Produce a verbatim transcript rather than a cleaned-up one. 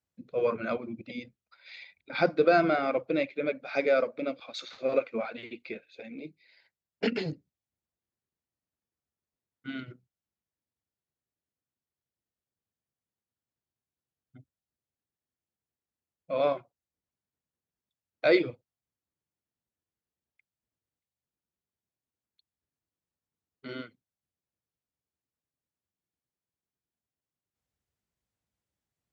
تطوّر من أول وجديد، لحد بقى ما ربنا يكرمك بحاجة ربنا مخصصها لك لوحديك كده، فاهمني؟ إمم. إمم. آه. أيوه. إمم.